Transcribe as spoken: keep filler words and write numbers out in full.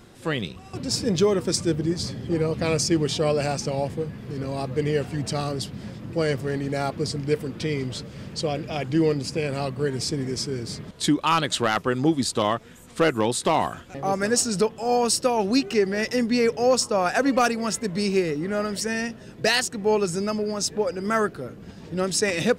Freeney. Just enjoy the festivities, you know, kind of see what Charlotte has to offer. You know, I've been here a few times playing for Indianapolis and different teams, so I, I do understand how great a city this is. To Onyx rapper and movie star Fredro Starr. Oh man, this is the All-Star weekend, man. N B A All-Star. Everybody wants to be here, you know what I'm saying? Basketball is the number one sport in America. You know what I'm saying? Hip